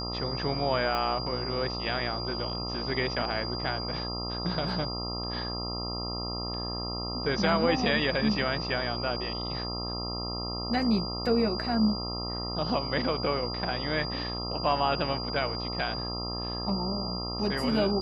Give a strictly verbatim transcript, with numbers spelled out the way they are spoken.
熊出没呀，或者说喜羊羊这种只是给小孩子看的。对，虽然我以前也很喜欢喜羊羊大电影。那你都有看吗？没有都有看，因为我爸妈他们不带我去看。哦，我记得我